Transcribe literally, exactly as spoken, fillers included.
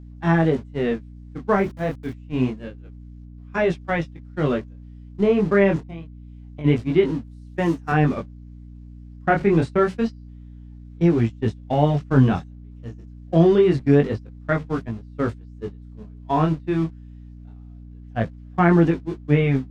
additive, the bright type of sheen, the, the highest priced acrylic, the name brand paint. And if you didn't spend time of prepping the surface, it was just all for nothing, because it's only as good as the prep work and the surface that it's going onto, uh, the type of primer that we